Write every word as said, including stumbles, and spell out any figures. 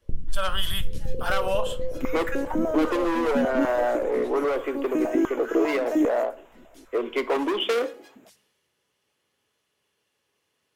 Billy, para vos. No, no tengo idea, eh, vuelvo a decirte lo que te dije el otro día, o sea, el que conduce